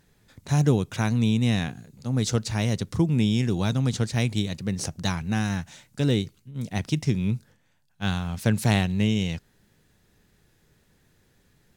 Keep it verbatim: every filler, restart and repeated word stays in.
ถ้าโดดครั้งนี้เนี่ยต้องไปชดใช้อาจจะพรุ่งนี้หรือว่าต้องไปชดใช้อีกทีอาจจะเป็นสัปดาห์หน้าก็เลยแอบคิดถึงแฟนๆนี่